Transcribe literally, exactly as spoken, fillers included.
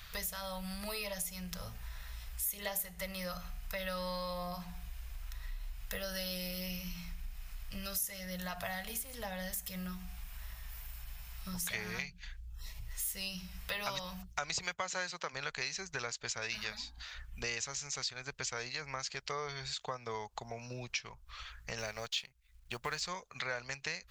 pesado, muy grasiento, sí las he tenido, pero pero de no sé, de la parálisis la verdad es que no. O sea, Ok. sí, pero A mí, a mí sí me pasa eso también lo que dices de las pesadillas, ajá, de esas sensaciones de pesadillas, más que todo es cuando como mucho en la noche. Yo por eso realmente